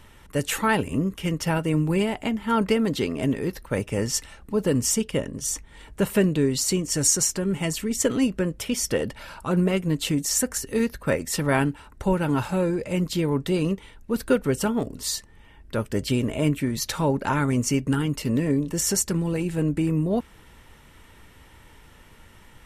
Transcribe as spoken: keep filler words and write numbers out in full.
The trialling can tell them where and how damaging an earthquake is within seconds. The Findu sensor system has recently been tested on magnitude six earthquakes around Porangahau and Geraldine with good results. Doctor Jen Andrews told R N Z nine to noon the system will even be more